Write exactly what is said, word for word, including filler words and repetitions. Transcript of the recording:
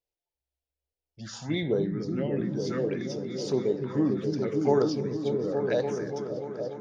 The freeway was nearly deserted, so they cruised effortlessly to their exit.